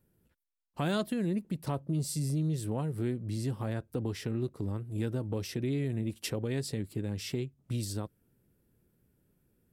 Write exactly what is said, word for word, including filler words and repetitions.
Hayata yönelik bir tatminsizliğimiz var ve bizi hayatta başarılı kılan ya da başarıya yönelik çabaya sevk eden şey bizzat